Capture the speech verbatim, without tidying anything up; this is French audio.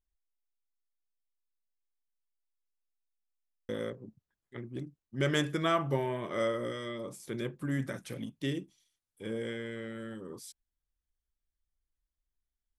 euh, Melville. Mais maintenant, bon, euh, ce n'est plus d'actualité. Euh,